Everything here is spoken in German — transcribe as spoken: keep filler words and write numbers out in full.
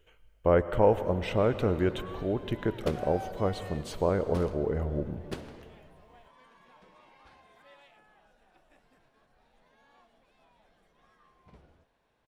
Bei Kauf am Schalter wird pro Ticket ein Aufpreis von zwei Euro erhoben.